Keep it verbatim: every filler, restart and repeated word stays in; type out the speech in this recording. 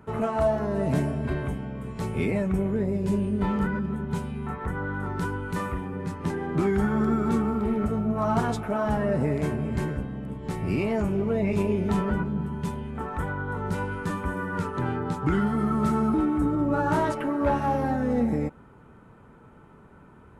crying in the rain. Blue eyes crying in the rain. Blue eyes crying.